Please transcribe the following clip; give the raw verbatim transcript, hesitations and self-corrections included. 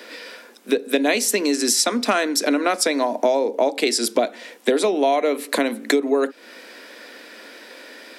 The the nice thing is, is sometimes, and I'm not saying all, all, all cases, but there's a lot of kind of good work.